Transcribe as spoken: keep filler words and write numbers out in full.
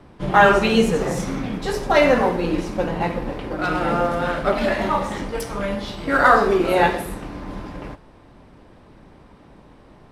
Our wheezes. Just play them a wheeze for the heck of it. Uh, okay. It helps to differentiate. Here are wheezes. Yes.